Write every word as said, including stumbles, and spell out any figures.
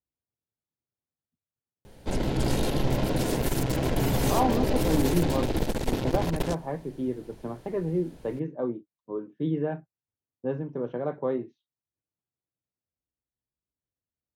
اه مصر تمويل برضه. شبهنا كده في حاجات كتير، بس محتاجة تجهيز تجهيز قوي، والفيزا لازم تبقى شغالة كويس.